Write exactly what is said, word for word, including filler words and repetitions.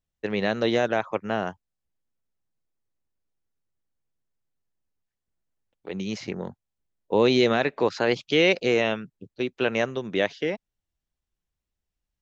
terminando ya la jornada. Buenísimo. Oye, Marco, ¿sabes qué? Em, estoy planeando un viaje